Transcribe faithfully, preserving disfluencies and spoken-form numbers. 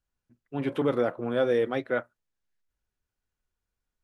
un youtuber de la comunidad de Minecraft.